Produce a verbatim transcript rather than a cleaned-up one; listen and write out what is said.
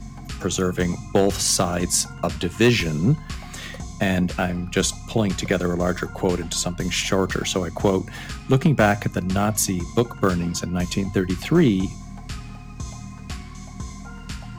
preserving both sides of division. And I'm just pulling together a larger quote into something shorter. So I quote, looking back at the Nazi book burnings in nineteen thirty-three,